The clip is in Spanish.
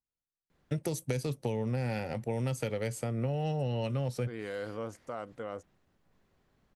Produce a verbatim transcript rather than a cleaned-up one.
¿Cuántos pesos por una, por una cerveza? No, no Sí, sé. es bastante, bastante.